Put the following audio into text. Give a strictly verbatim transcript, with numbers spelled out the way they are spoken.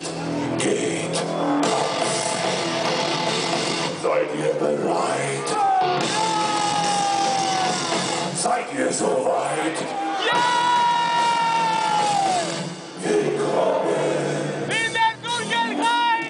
Geht. Seid ihr bereit? Seid ihr soweit? Ja! Willkommen in der Gurgelei!